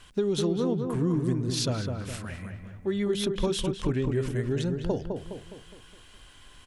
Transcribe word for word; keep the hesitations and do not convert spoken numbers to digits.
There was a little groove in the side of the frame where you were supposed to put in your fingers and pull.